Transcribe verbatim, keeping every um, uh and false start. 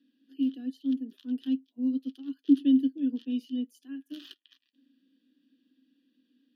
België, Duitsland en Frankrijk behoren tot de achtentwintig Europese lidstaten.